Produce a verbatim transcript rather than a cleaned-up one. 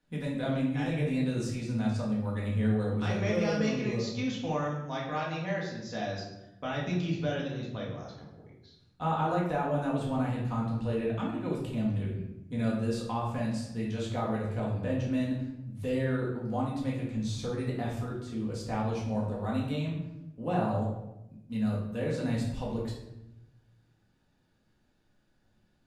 You think? I mean, you think at the end of the season that's something we're going to hear where it was? I, like, maybe I'm making an excuse for him, like Rodney Harrison says, but I think he's better than he's played the last couple of weeks. Uh, I like that one. That was one I had contemplated. I'm going to go with Cam Newton. You know, this offense, they just got rid of Kelvin Benjamin. They're wanting to make a concerted effort to establish more of the running game. Well, you know, there's a nice public